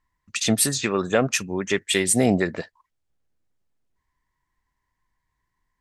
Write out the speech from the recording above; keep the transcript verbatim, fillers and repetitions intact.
Biçimsiz cıvılı cam çubuğu cep çeyizine indirdi.